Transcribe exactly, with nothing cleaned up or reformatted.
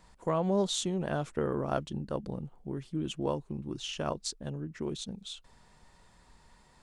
Cromwell soon after arrived in Dublin, where he was welcomed with shouts and rejoicings.